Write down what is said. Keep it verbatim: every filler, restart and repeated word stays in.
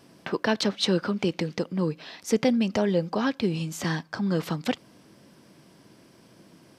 Thụ cao chọc trời không thể tưởng tượng nổi, dưới thân mình to lớn của Hắc Thủy Huyền Xà không ngờ phảng phất